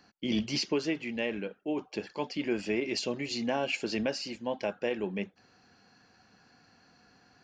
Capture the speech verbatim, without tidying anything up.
Il disposait d'une aile haute cantilever et son usinage faisait massivement appel au métal.